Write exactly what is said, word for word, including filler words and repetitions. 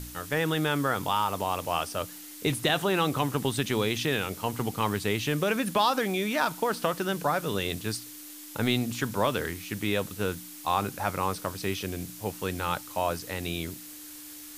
or family member and blah, blah, blah, blah. So it's definitely an uncomfortable situation, an uncomfortable conversation. But if it's bothering you, yeah, of course, talk to them privately and just, I mean, it's your brother. You should be able to on, have an honest conversation and hopefully not cause any